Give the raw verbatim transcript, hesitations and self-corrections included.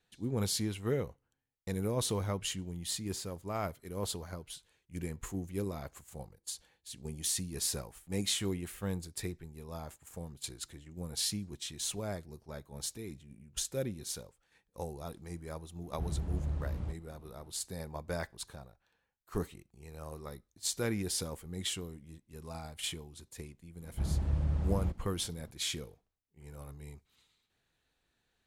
We want to see it's real. And it also helps you when you see yourself live. It also helps you to improve your live performance. So when you see yourself, make sure your friends are taping your live performances because you want to see what your swag look like on stage. You, you study yourself. Oh, I, maybe I was move, I wasn't moving right. Maybe I was I was standing. My back was kind of crooked. You know, like study yourself and make sure you, your live shows are taped, even if it's one person at the show. You know what I mean?